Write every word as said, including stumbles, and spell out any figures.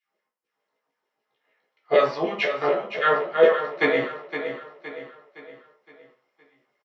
Озвучка эм эф три.